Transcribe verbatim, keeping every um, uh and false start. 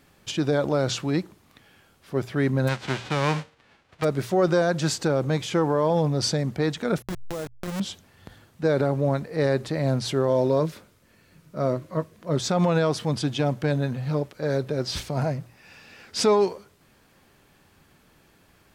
To that last week for three minutes or so. But before that, just to make sure we're all on the same page, got a few questions that I want Ed to answer all of. Uh, or, or someone else wants to jump in and help Ed, that's fine. So,